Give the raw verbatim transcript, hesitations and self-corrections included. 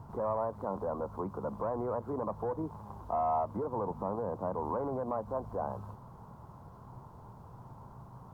Caroline's Countdown this week with a brand new entry, number forty. A uh, beautiful little song there entitled Raining in My Sunshine.